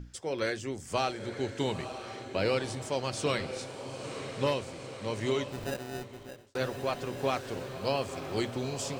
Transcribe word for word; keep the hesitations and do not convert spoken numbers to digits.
Colégio Vale do Curtume. Maiores informações: nove nove oito zero quatro quatro nove oito um cinco